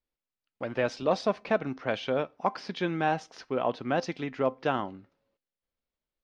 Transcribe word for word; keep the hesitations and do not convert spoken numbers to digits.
When there's loss of cabin pressure, oxygen masks will automatically drop down.